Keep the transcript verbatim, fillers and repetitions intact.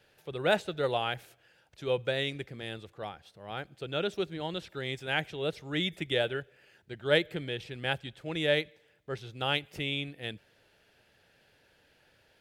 for the rest of their life to obeying the commands of Christ, all right? So notice with me on the screens, and actually let's read together the Great Commission, Matthew twenty-eight, verses nineteen and